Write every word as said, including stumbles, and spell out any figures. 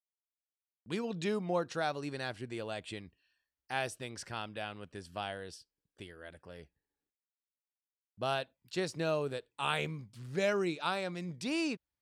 We will do more travel even after the election as things calm down with this virus, theoretically. But just know that I'm very, I am indeed